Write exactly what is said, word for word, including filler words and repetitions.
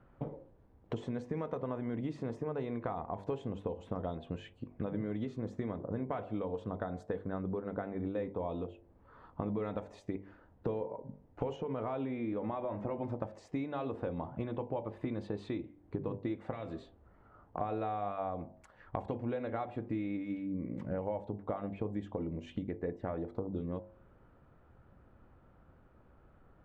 Το συναισθήματα, το να δημιουργήσει συναισθήματα γενικά. Αυτός είναι ο στόχος του να κάνεις μουσική. Να δημιουργήσει συναισθήματα. Δεν υπάρχει λόγος να κάνεις τέχνη αν δεν μπορεί να κάνει relate ο άλλος. Αν δεν μπορεί να ταυτιστεί. Το πόσο μεγάλη ομάδα ανθρώπων θα ταυτιστεί είναι άλλο θέμα. Είναι το που απευθύνεσαι εσύ και το τι εκφράζεις. Αλλά αυτό που λένε κάποιοι ότι εγώ αυτό που κάνω είναι πιο δύσκολη μουσική και τέτοια, γι' αυτό δεν το νιώθω.